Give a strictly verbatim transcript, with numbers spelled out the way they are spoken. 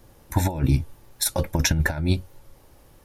Powoli, z odpoczynkami,